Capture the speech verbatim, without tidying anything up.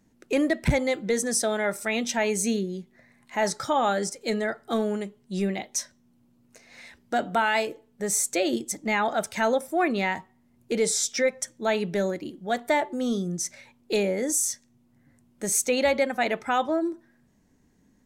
independent business owner or franchisee has caused in their own unit. But by the state now of California, it is strict liability. What that means is the state identified a problem,